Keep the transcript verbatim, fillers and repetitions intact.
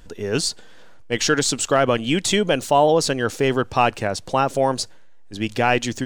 is. Make sure to subscribe on YouTube and follow us on your favorite podcast platforms as we guide you through